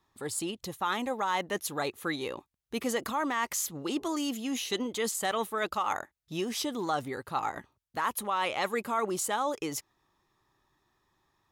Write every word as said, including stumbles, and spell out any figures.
seat to find a ride that's right for you. Because at CarMax, we believe you shouldn't just settle for a car. You should love your car. That's why every car we sell is